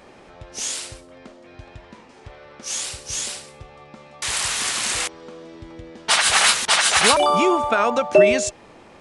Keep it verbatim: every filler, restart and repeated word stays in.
You found the prehistoric.